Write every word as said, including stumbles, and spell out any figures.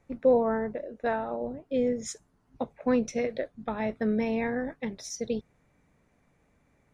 The board, though, is appointed by the mayor and city.